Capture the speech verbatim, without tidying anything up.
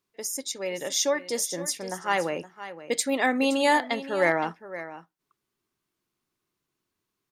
is situated a short distance from the highway between Armenia and Pereira.